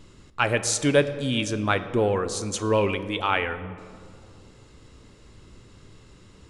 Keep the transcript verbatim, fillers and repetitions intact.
I had stood at ease in my doors since rolling the iron.